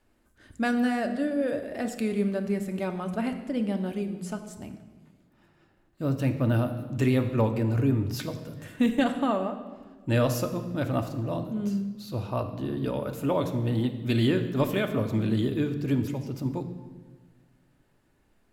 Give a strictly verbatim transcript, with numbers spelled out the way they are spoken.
Men du älskar ju rymden till sen gammalt. Vad hette din gamla rymdsatsning? Jag tänkte på när jag drev bloggen Rymdslottet. Ja. När jag sa upp mig från Aftonbladet mm. så hade ju jag ett förlag som ville ge ut, det var flera förlag som ville ge ut Rymdslottet som bok.